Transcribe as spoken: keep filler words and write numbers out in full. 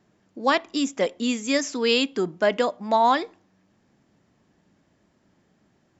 what is the easiest way to Bedok Mall